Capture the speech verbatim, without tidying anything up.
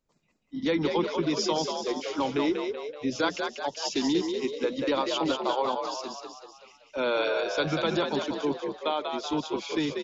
Il y a une recrudescence, il y a une flambée des actes antisémites et de la libération de la parole antisémite. Euh, ça ne veut pas dire qu'on ne se préoccupe pas des autres faits